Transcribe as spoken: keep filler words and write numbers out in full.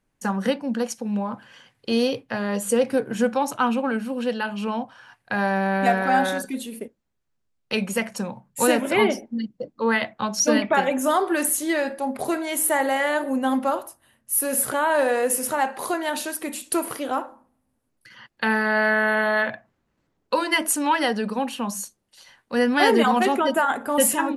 C'est un vrai complexe pour moi. Et euh, c'est vrai que je pense un jour, le jour où j'ai de l'argent, La première euh, chose que tu fais. exactement. C'est Honnête, en toute vrai. honnêteté. Ouais, en toute Donc, par honnêteté. exemple, si euh, ton premier salaire ou n'importe, ce sera, euh, ce sera la première chose que tu t'offriras. Euh, honnêtement, il y a de grandes chances. Honnêtement, il y a Ouais, de mais en grandes fait, chances. quand C'est t'as- quand c'est c'est un